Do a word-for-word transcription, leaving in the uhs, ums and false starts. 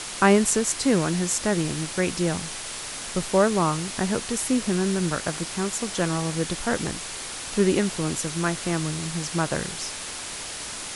I insist, too, on his studying a great deal. Before long, I hope to see him a member of the Council General of the Department, through the influence of my family and his mother's."